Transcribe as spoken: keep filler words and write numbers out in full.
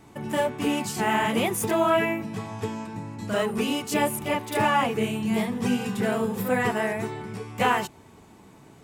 The peach had in store, but we just kept driving and we drove forever. Gosh.